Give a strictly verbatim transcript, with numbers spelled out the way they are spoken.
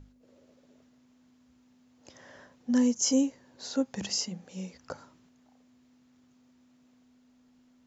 найти суперсемейка